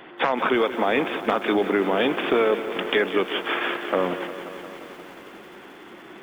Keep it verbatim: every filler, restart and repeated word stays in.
ცალმხრივად მაინც, ნაწილობრივ მაინც, კერძოდ